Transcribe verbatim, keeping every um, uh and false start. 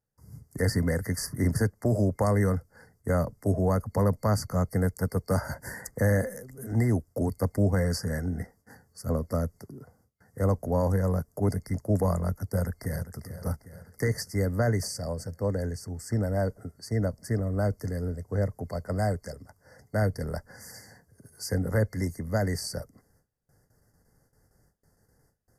esimerkiksi ihmiset puhuu paljon ja puhuu aika paljon paskaakin, että tota, niukkuutta puheeseen, niin sanotaan, että elokuvaohjaajalla kuitenkin kuva on aika tärkeää. Että tota, tekstien välissä on se todellisuus. Siinä, näy, siinä, siinä on näyttelijälle niin kuin herkkupaikka näytelmä, näytellä sen repliikin välissä